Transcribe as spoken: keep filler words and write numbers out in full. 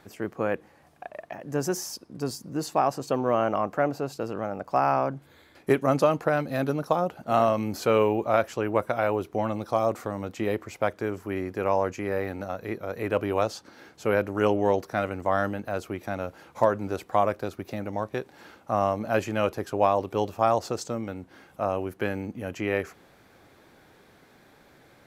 throughput. Does this, does this file system run on-premises? Does it run in the cloud? It runs on-prem and in the cloud. Um, so actually, Weka dot I O was born in the cloud from a G A perspective. We did all our G A in uh, A W S. So we had the real-world kind of environment as we kind of hardened this product as we came to market. Um, as you know, it takes a while to build a file system, and uh, we've been, you know, G A